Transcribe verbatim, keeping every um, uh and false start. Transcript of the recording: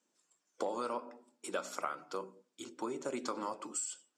Povero ed affranto, il poeta ritornò a Tus.